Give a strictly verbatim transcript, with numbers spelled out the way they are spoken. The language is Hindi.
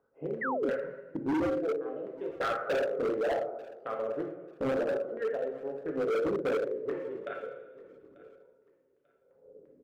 हिंदू जीवन के कानून के साथ साथ परिवार सामाजिक और राष्ट्रीय दायित्वों से निरोधन कर देता है।